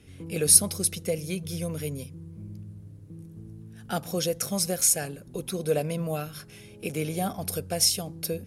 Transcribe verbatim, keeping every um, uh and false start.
et le centre hospitalier Guillaume Régnier. Un projet transversal autour de la mémoire et des liens entre patientes